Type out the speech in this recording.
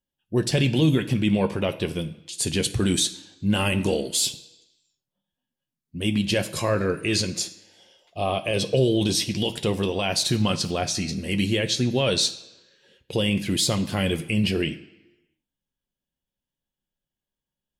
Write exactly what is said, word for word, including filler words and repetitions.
where Teddy Blueger can be more productive than to just produce nine goals. Maybe Jeff Carter isn't uh, as old as he looked over the last two months of last season. Maybe he actually was playing through some kind of injury.